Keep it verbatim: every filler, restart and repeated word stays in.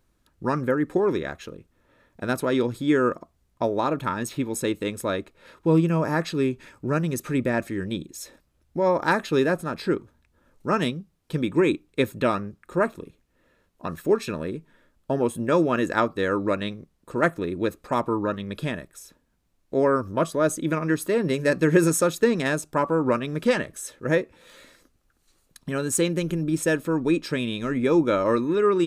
run very poorly, actually. And that's why you'll hear a lot of times people say things like, well, you know, actually, running is pretty bad for your knees. Well, actually, that's not true. Running can be great if done correctly. Unfortunately, almost no one is out there running correctly with proper running mechanics, or much less even understanding that there is a such thing as proper running mechanics, right? You know, the same thing can be said for weight training or yoga or literally